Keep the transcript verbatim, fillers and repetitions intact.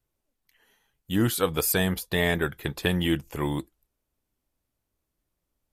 Use of the same standard continued through.